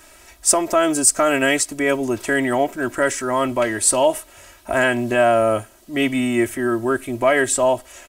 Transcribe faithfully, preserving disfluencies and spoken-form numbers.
Sometimes it's kind of nice to be able to turn your opener pressure on by yourself, and uh, maybe if you're working by yourself,